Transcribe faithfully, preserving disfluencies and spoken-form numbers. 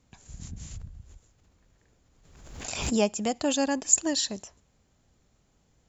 я тебя тоже рада слышать